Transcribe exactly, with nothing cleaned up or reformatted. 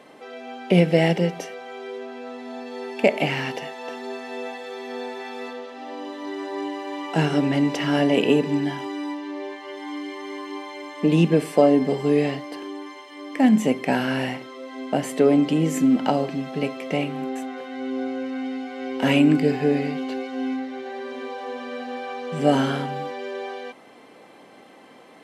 Ihr werdet geerdet. Eure mentale Ebene liebevoll berührt, ganz egal, was du in diesem Augenblick denkst, eingehüllt, warm,